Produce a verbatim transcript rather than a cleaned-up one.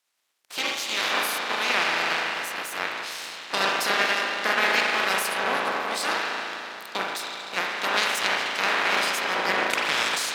Kenne ich hier aus Korea leider, wie es das sagt. Und äh, dabei legt man das rohe Gemüse und ja, dabei ist eigentlich egal, welches man nimmt.